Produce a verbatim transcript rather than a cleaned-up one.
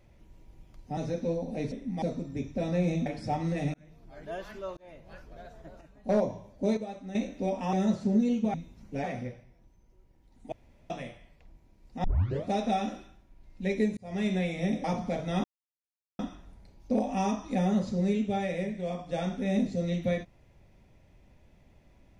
वहां से तो ऐसे कुछ दिखता नहीं है, सामने है, दस लोग हैं। ओ कोई बात नहीं, तो यहाँ सुनील भाई लाए है, होता था लेकिन समय नहीं है आप करना, तो आप यहाँ सुनील भाई है जो आप जानते हैं, सुनील भाई